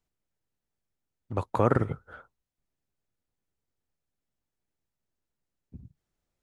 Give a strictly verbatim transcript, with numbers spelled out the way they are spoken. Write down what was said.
بكر.